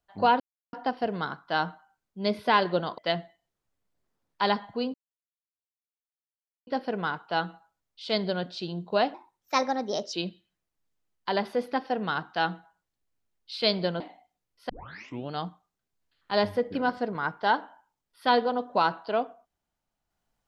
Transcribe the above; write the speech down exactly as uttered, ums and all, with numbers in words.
Quarta fermata, ne salgono otto. Alla quinta fermata, scendono cinque. Salgono dieci. Alla sesta fermata, scendono uno. Alla settima fermata, salgono quattro.